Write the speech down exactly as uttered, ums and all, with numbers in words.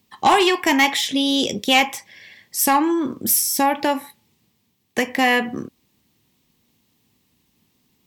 Or you can actually get some sort of like a